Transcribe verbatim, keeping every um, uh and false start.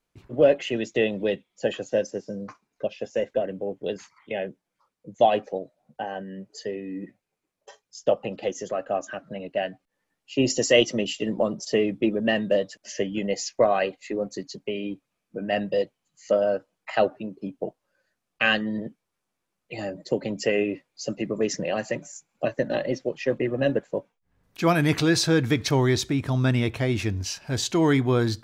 the work she was doing with social services and Gloucester Safeguarding Board was, you know, vital um, to stopping cases like ours happening again. She used to say to me she didn't want to be remembered for Eunice Fry. She wanted to be remembered for helping people. And, you know, talking to some people recently, I think I think that is what she'll be remembered for. Joanna Nicholas heard Victoria speak on many occasions. Her story was